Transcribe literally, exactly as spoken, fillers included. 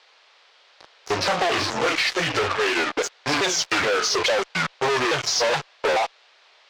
The temple is richly decorated with Buddhist figures such as Buddha,